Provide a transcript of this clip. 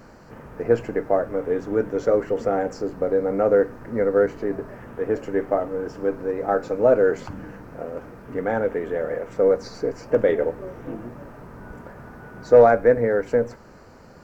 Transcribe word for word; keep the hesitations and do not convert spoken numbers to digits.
The history department is with the social sciences, but in another university, the, the history department is with the arts and letters, uh, humanities area. So it's it's debatable. Mm-hmm. So I've been here since